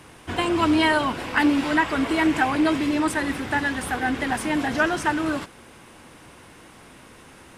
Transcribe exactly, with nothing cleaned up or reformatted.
Tengo miedo a ninguna contienda. Hoy nos vinimos a disfrutar al restaurante La Hacienda. Yo los saludo.